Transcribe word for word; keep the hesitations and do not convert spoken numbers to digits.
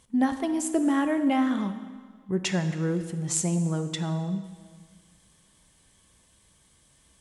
"Nothing is the matter now," returned Ruth in the same low tone.